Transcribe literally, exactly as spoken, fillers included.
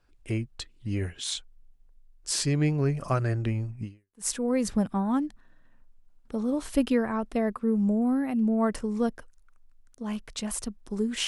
eight years. Seemingly unending years. The stories went on. The little figure out there grew more and more to look like just a blue